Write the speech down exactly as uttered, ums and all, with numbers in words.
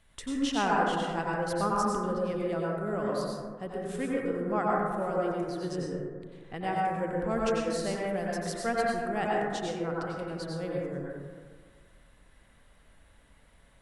Too childish to have the responsibility of young girls had been frequently remarked before Aletha's visit, and after her departure the same friends expressed regret that she had not taken us away with her.